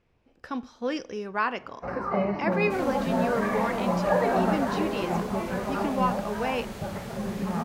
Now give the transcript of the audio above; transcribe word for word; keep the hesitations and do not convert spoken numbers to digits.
completely radical. Every religion you were born into, even Judaism, you can walk away